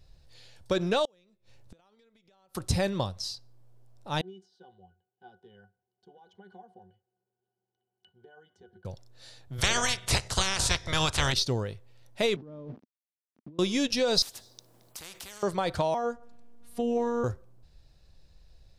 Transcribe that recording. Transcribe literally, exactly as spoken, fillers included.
But knowing that I'm going to be gone for ten months, I need someone out there to watch my car for me. Very typical. Very classic military story. Hey, bro, will you just take care of my car for